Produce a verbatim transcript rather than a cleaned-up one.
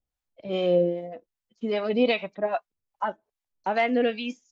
Ehm, ti devo dire che però a avendolo vis